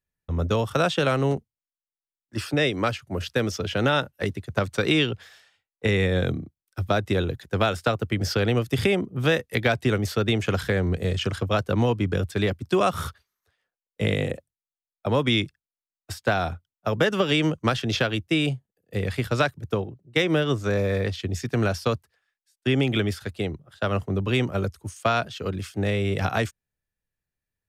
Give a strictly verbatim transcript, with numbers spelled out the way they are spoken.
המדור החדש שלנו, לפני משהו כמו שתים עשרה שנה, הייתי כתב צעיר, עבדתי על כתבה על סטארט-אפים ישראלים מבטיחים, והגעתי למשרדים שלכם, של חברת המובי בהרצליה פיתוח. המובי עשתה הרבה דברים, מה שנשאר איתי, הכי חזק בתור גיימר, זה שניסיתם לעשות סטרימינג למשחקים. עכשיו אנחנו מדברים על התקופה שעוד לפני האייפון,